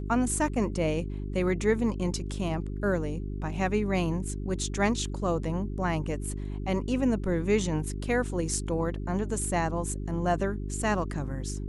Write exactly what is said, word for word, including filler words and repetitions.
On the second day, they were driven into camp early by heavy rains, which drenched clothing, blankets, and even the provisions carefully stored under the saddles and leather saddle covers.